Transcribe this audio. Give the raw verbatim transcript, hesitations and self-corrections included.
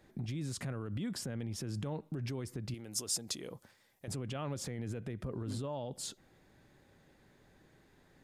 And Jesus kind of rebukes them and he says, don't rejoice that demons listen to you. And so what John was saying is that they put results